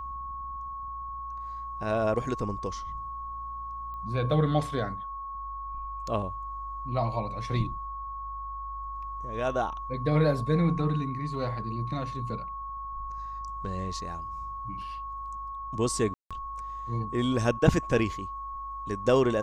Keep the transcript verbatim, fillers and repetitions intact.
هروح ل تمنتاشر. زي الدوري المصري يعني؟ اه. لا غلط، عشرين. يا جدع. الدوري الاسباني والدوري الانجليزي واحد، الاثنين عشرين فرقه. ماشي يا عم. ماشي. بص يا كبير، الهداف التاريخي للدوري